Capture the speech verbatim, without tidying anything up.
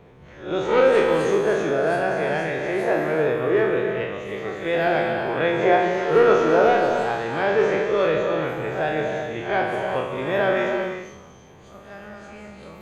Los foros de consulta ciudadana serán el seis al nueve de noviembre, en los que se espera la concurrencia de los ciudadanos, además de sectores como empresarios y sindicatos. Por primera vez